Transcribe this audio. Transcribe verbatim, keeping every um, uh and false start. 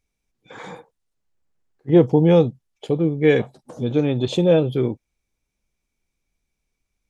그게 보면 저도 그게 예전에 이제 신의 한 수